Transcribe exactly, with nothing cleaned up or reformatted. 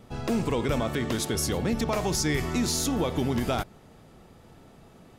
Um programa feito especialmente para você e sua comunidade.